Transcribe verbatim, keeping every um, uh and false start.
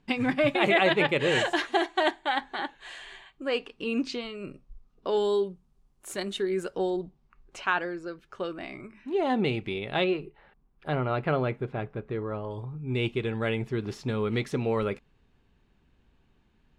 right? I, I think it is. Like ancient, old, centuries old tatters of clothing. Yeah, maybe. I I don't know. I kind of like the fact that they were all naked and running through the snow. It makes it more like